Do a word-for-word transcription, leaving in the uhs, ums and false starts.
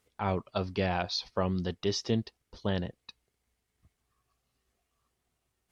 out of gas from the distant planet.